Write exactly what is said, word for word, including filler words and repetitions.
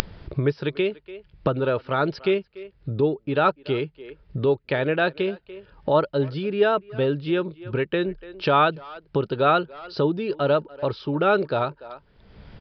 मिस्र के, पंद्रह फ्रांस के, दो इराक के, दो कनाडा के और अल्जीरिया, बेल्जियम, ब्रिटेन, चाद, पुर्तगाल, सऊदी अरब और सूडान का